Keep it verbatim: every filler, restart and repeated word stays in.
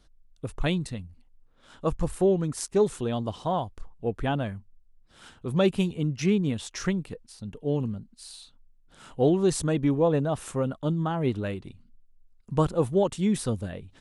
of painting, of performing skillfully on the harp or piano, of making ingenious trinkets and ornaments. All this may be well enough for an unmarried lady, but of what use are they